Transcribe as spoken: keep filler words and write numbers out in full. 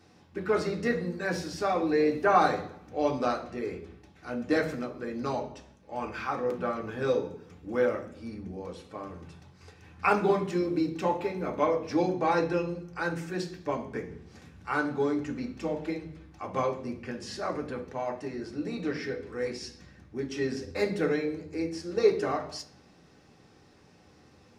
because he didn't necessarily die on that day, and definitely not on Harrowdown Hill where he was found. I'm going to be talking about Joe Biden and fist pumping. I'm going to be talking about the Conservative Party's leadership race, which is entering its later